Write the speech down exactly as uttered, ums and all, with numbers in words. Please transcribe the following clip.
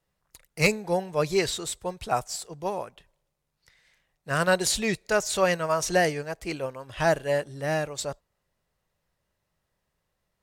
En gång var Jesus på en plats och bad. När han hade slutat sa en av hans lärjungar till honom: Herre, lär oss att